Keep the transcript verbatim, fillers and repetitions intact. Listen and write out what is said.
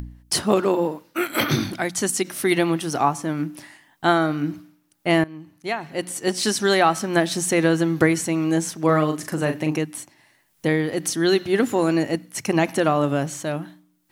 total artistic freedom, which was awesome. Um, and yeah, it's it's just really awesome that Shiseido's embracing this world, because I think it's there it's really beautiful and it, it's connected all of us. So